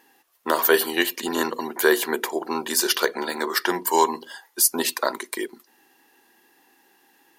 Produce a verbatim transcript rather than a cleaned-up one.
Nach welchen Richtlinien und mit welchen Methoden diese Streckenlänge bestimmt wurden, ist nicht angegeben.